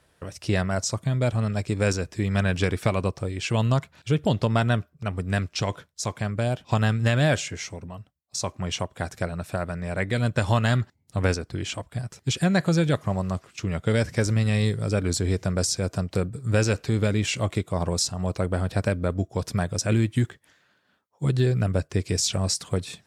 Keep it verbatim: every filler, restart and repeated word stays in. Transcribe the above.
vagy kiemelt szakember, hanem neki vezetői, menedzseri feladatai is vannak, és hogy ponton már nem, nem, hogy nem csak szakember, hanem nem elsősorban a szakmai sapkát kellene felvennie reggelente, hanem a vezetői sapkát. És ennek azért gyakran vannak csúnya következményei. Az előző héten beszéltem több vezetővel is, akik arról számoltak be, hogy hát ebbe bukott meg az elődjük, hogy nem vették észre azt, hogy